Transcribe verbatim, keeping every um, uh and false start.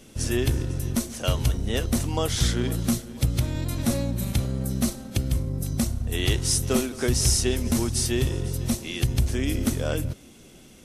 Где там нет машин, есть только семь путей, и ты один.